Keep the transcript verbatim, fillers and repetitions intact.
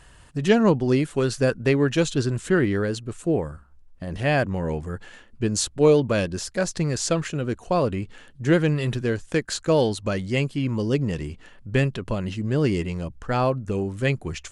The general belief was that they were just as inferior as before, and had, moreover, been spoiled by a disgusting assumption of equality driven into their thick skulls by Yankee malignity bent upon humiliating a proud though vanquished